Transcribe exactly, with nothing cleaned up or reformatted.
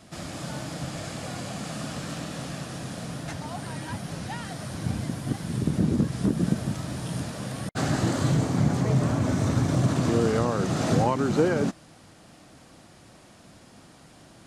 Here we are at Water's Edge.